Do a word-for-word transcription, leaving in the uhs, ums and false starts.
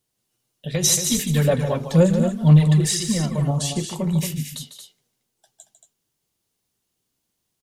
Restif de la Bretonne en est aussi un romancier prolifique.